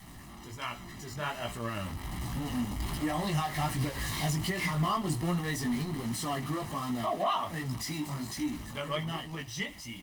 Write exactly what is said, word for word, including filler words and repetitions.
Does not does not F around. Mm-mm. Yeah, only hot coffee. But as a kid, my mom was born and raised in England, so I grew up on uh, oh wow, in tea on tea, like not legit tea.